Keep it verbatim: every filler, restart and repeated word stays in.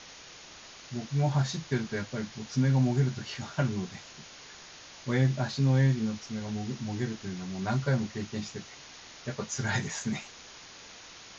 僕も走ってるとやっぱりこう爪がもげる時があるので、足の親指の爪がもげるというのはもう何回も経験してて、やっぱ辛いですね。